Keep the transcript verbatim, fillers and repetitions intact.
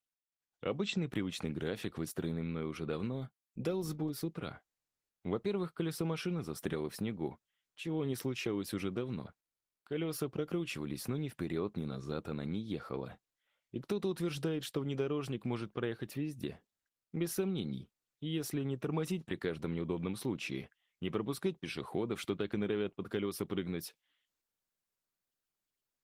Обычный привычный график, выстроенный мной уже давно, дал сбой с утра. Во-первых, колесо машины застряло в снегу, чего не случалось уже давно. Колеса прокручивались, но ни вперед, ни назад она не ехала. И кто-то утверждает, что внедорожник может проехать везде. Без сомнений, если не тормозить при каждом неудобном случае, не пропускать пешеходов, что так и норовят под колеса прыгнуть.